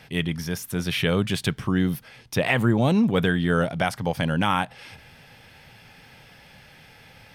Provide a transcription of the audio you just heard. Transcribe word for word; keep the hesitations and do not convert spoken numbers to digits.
It exists as a show just to prove to everyone, whether you're a basketball fan or not,